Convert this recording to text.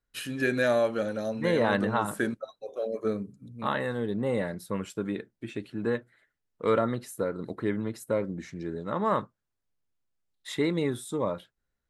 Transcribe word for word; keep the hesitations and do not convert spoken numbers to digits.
Düşünce ne abi, hani Ne yani anlayamadığımız, ha? senin de anlatamadığın. Aynen öyle. Ne yani? Sonuçta bir bir şekilde öğrenmek isterdim, okuyabilmek isterdim düşüncelerini ama şey mevzusu var.